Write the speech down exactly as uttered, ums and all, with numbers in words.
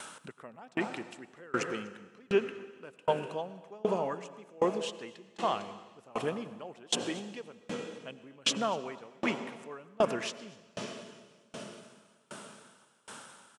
The Carnatic, its repairs being completed, left Hong Kong twelve hours before the stated time, without any notice being given, and we must now wait a week for another steamer.